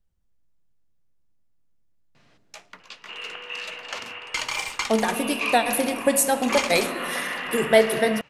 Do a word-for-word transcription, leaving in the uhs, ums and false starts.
Und darf ich dich, darf ich dich kurz noch unterbrechen? Du, weil, weil